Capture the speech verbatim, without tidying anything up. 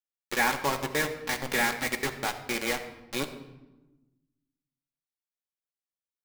gram-positive and gram-negative bacteria eat